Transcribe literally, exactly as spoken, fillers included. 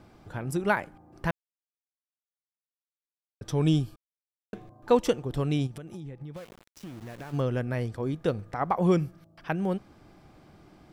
Hắn giữ lại thằng Tony. Câu chuyện của Tony vẫn y hệt như vậy, chỉ là Dahmer lần này có ý tưởng táo bạo hơn. Hắn muốn